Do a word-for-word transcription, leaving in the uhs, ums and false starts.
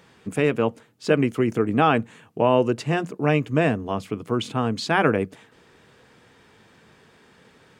In Fayetteville, seventy-three thirty-nine, while the tenth-ranked men lost for the first time Saturday.